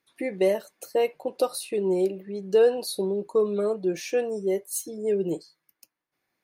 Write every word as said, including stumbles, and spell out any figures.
Hubert, très contorsionné, lui donne son nom commun de Chenillette sillonnée.